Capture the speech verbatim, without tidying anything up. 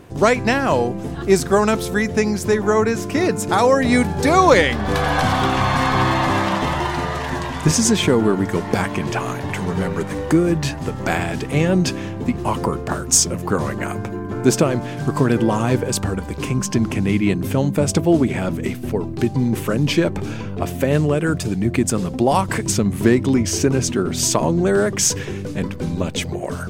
right now is grown-ups read things they wrote as kids. How are you doing? This is a show where we go back in time to remember the good, the bad, and the awkward parts of growing up. This time, recorded live as part of the Kingston Canadian Film Festival, we have a forbidden friendship, a fan letter to the New Kids on the Block, some vaguely sinister song lyrics, and much more.